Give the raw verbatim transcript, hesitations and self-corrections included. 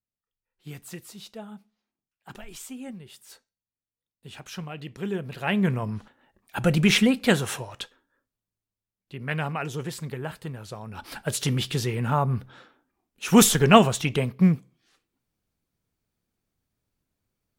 Jetzt sitze ich da, aber ich sehe nichts. Ich habe schon mal die Brille mit reingenommen, aber die beschlägt ja sofort. Die Männer haben alle so wissend gelacht in der Sauna, als die mich gesehen haben. Ich wusste genau, was die denken.